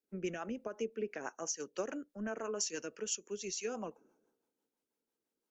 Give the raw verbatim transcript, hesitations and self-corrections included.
Un binomi pot implicar al seu torn una relació de pressuposició amb el